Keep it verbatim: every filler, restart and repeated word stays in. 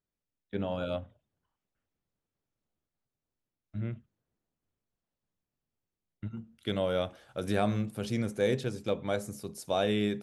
Genau, ja. Mhm. Mhm. Genau, ja. Also die haben verschiedene Stages, ich glaube meistens so zwei,